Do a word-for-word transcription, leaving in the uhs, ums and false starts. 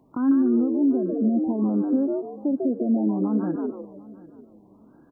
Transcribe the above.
आं नोंनो बुंगोन मेथाइ मोनसे सोर फेजेननाय नुनांगोन